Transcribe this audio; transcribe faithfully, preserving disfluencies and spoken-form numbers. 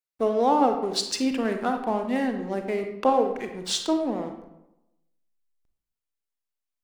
The log was teetering up on end like a boat in a storm.